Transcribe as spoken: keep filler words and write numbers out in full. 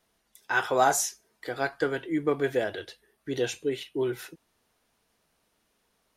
Ach was, Charakter wird überbewertet, widerspricht Ulf.